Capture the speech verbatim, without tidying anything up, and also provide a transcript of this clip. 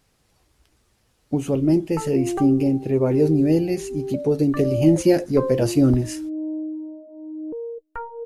Usualmente se distingue entre varios niveles y tipos de inteligencia y operaciones.